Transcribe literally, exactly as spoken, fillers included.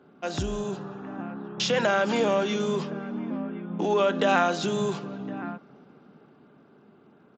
Azul, Shena me or you, who are the Azul?